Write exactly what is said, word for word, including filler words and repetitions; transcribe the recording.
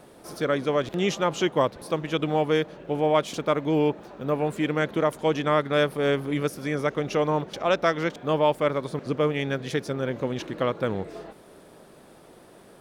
realizować, niż na przykład wstąpić od umowy, powołać w przetargu nową firmę, która wchodzi nagle w inwestycję zakończoną, ale także nowa oferta to są zupełnie inne dzisiaj ceny rynkowe niż kilka lat temu.